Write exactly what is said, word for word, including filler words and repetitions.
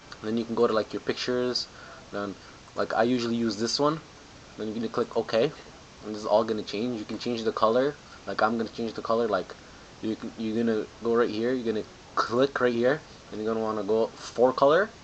And then you can go to like your pictures. Then like I usually use this one. Then you're gonna click OK, and this is all gonna change. You can change the color. Like I'm gonna change the color. Like you can, you're gonna go right here. You're gonna click right here, and you're gonna want to go for color.